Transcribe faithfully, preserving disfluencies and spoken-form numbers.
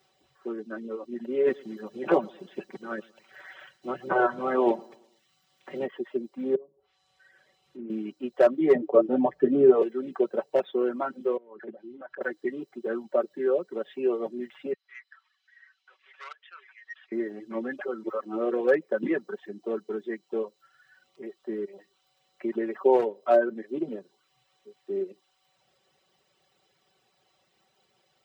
fue en el año dos mil diez y dos mil once, o sea que no es, no es nada nuevo en ese sentido. Y, y también cuando hemos tenido el único traspaso de mando de las mismas características de un partido a otro ha sido dos mil siete, dos mil ocho, y en ese momento el gobernador Obey también presentó el proyecto este, que le dejó a Hermes Wiener. Este,